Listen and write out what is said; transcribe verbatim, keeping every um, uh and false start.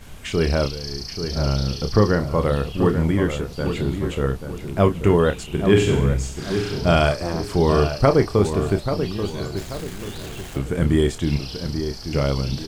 actually have a, uh, a program called our Wharton Leadership Ventures, which are outdoor expeditions, uh, and for probably close to fifty M B A students, M B A student Island.